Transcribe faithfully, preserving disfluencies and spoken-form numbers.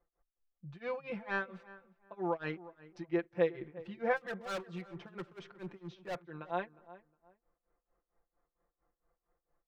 Do we have a right to get paid? If you have your Bibles, you can turn to First Corinthians chapter nine.